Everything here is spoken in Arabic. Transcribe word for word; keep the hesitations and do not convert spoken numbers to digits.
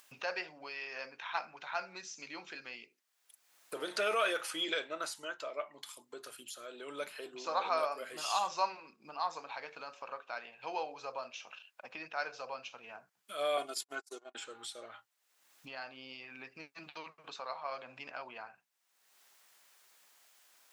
منتبه ومتحمس مليون في المية. طب انت ايه رأيك فيه؟ لان انا سمعت اراء متخبطة فيه بصراحة، اللي يقول لك حلو بصراحة من اعظم من اعظم الحاجات اللي انا اتفرجت عليها هو وذا بانشر. اكيد انت عارف ذا بانشر يعني. اه انا سمعت ذا بانشر بصراحة، يعني الاثنين دول بصراحة جامدين قوي يعني.